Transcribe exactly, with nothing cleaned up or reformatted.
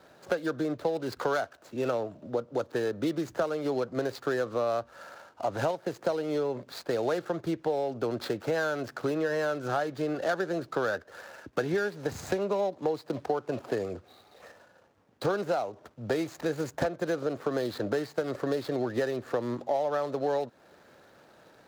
that you're being told is correct. You know, what, what the B B is telling you, what Ministry of uh, of Health is telling you, stay away from people, don't shake hands, clean your hands, hygiene, everything's correct. But here's the single most important thing. Turns out, based, this is tentative information, based on information we're getting from all around the world,